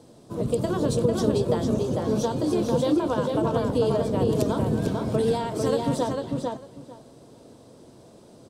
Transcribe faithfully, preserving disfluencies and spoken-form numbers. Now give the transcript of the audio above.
Aquesta és la responsabilitat. Nosaltres hi posem la valentia i les ganes, no? Però ja s'ha de posar